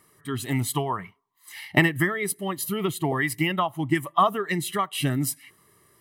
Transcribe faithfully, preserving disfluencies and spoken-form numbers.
characters in the story. And at various points through the stories, Gandalf will give other instructions